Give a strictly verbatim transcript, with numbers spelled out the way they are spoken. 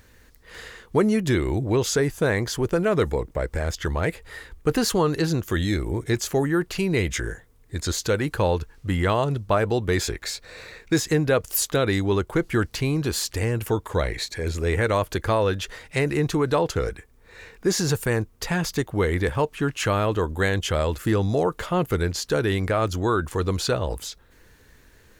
When you do, we'll say thanks with another book by Pastor Mike, but this one isn't for you, it's for your teenager. It's a study called Beyond Bible Basics. This in-depth study will equip your teen to stand for Christ as they head off to college and into adulthood. This is a fantastic way to help your child or grandchild feel more confident studying God's Word for themselves.